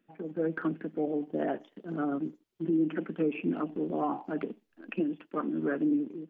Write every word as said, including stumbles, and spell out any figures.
I feel very comfortable that um, the interpretation of the law by the Kansas Department of Revenue is